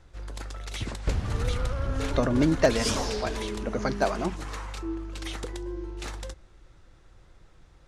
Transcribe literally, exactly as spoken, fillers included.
Tormenta de arena. Bueno, lo que faltaba, ¿no?